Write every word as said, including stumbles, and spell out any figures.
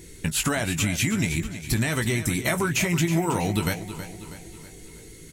and strategies you need to navigate the ever-changing world of it.